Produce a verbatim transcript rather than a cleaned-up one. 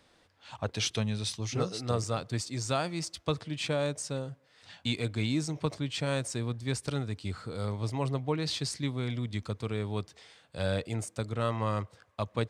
А ты что, не заслужил? На, на, то есть и зависть подключается, и эгоизм подключается, и вот две стороны таких. Возможно, более счастливые люди, которые вот э, инстаграма апатии,